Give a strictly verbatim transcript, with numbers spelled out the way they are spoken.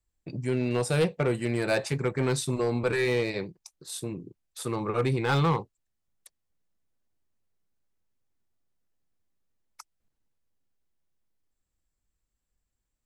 Jun- no sabes, pero Junior H creo que no es su nombre, su, su nombre original, ¿no?